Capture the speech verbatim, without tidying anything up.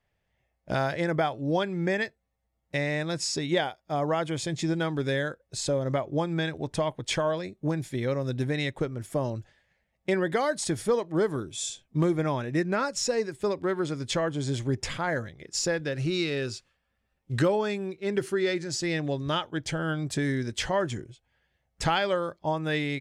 uh, in about one minute. And let's see. Yeah, uh, Roger, I sent you the number there. So in about one minute, we'll talk with Charlie Winfield on the Davini Equipment phone. In regards to Phillip Rivers moving on, it did not say that Phillip Rivers of the Chargers is retiring. It said that he is going into free agency and will not return to the Chargers. Tyler on the